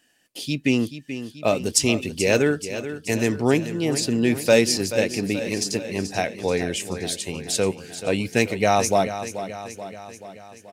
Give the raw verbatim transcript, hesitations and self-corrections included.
keeping, keeping uh, the team uh, together, the team together and then bringing in some new faces that can be instant impact players for his team. So uh, you think of guys like